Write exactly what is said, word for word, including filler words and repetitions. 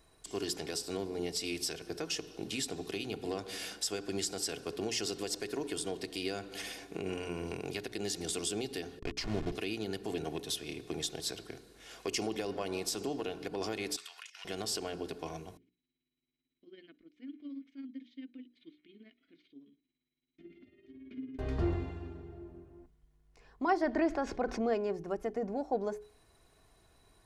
Корисне для встановлення цієї церкви, так, щоб дійсно в Україні була своя помісна церква. Тому що за двадцять п'ять років, знов-таки, я, я таки не зміг зрозуміти, чому в Україні не повинно бути своєї помісної церкви. От чому для Албанії це добре, для Болгарії це добре, для нас це має бути погано. Олена Проценко, Олександр Шепель, Суспільне, Херсон. Майже триста спортсменів з двадцяти двох областей